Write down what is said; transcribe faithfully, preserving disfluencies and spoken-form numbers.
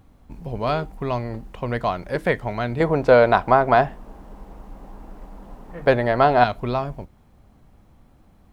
ผมว่าคุณลองทนไปก่อนเอฟเฟกต์ของมันที่คุณเจอหนักมากไหมเป็นยังไงบ้างอ่ะคุณเล่าให้ผม